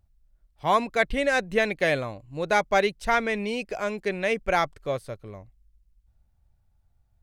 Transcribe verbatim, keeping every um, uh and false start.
हम कठिन अध्ययन कयलहुँ मुदा परीक्षामे नीक अङ्क नहि प्राप्त कऽ सकलहुँ।